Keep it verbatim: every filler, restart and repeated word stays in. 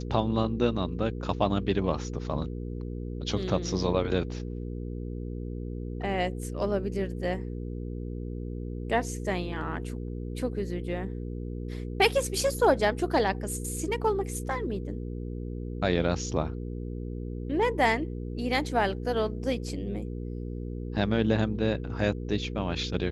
tamamlandığın anda kafana biri bastı falan. Çok tatsız Hmm. olabilirdi. Evet, olabilirdi. Gerçekten ya, çok çok üzücü. Peki bir şey soracağım, çok alakasız. Sinek olmak ister miydin? Hayır, asla. Neden? İğrenç varlıklar olduğu için mi? Hem öyle hem de hayatta hiçbir amaçları yok.